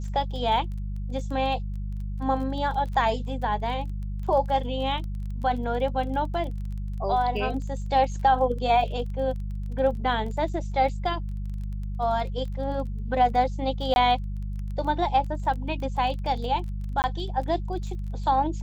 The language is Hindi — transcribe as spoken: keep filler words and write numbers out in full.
का किया है, जिसमें मम्मियाँ और ताई जी ज्यादा हैं, वो कर रही हैं बन्नों रे बन्नों पर। और ओके। हम सिस्टर्स का हो गया है, एक ग्रुप डांस है सिस्टर्स का, और एक ब्रदर्स ने किया है। तो मतलब ऐसा सबने डिसाइड कर लिया है। बाकी अगर कुछ सॉन्ग्स